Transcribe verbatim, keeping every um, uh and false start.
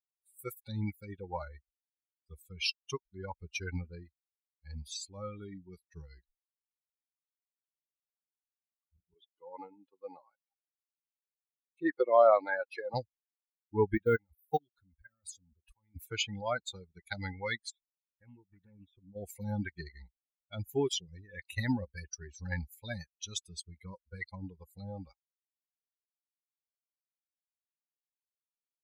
fifteen feet away, the fish took the opportunity and slowly withdrew. It was gone into the night. Keep an eye on our channel. We'll be doing a full comparison between fishing lights over the coming weeks, and we'll be doing some more flounder gigging. Unfortunately, our camera batteries ran flat just as we got back onto the flounder.